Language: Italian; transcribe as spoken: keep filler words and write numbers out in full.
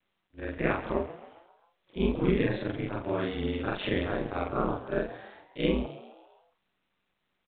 del teatro, in cui viene servita poi la cena in tarda notte e